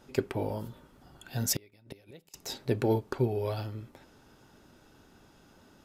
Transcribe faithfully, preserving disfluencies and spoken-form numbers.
på ens egen dialekt. Det beror på